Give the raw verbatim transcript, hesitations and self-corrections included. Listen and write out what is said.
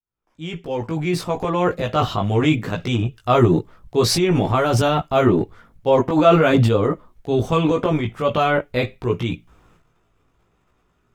ই পৰ্তুগীজসকলৰ এটা সামৰিক ঘাঁটি আৰু কোচিৰ মহাৰাজা আৰু পৰ্তুগাল ৰাজ্যৰ কৌশলগত মিত্ৰতাৰ এক প্ৰতীক।